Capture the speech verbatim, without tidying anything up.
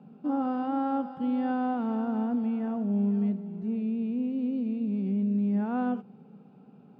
قيام يوم الدين يا